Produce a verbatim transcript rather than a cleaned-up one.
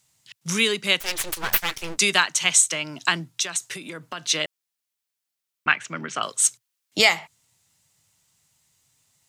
really pay attention to that, frankly, and do that testing and just put your budget maximum results. Yeah.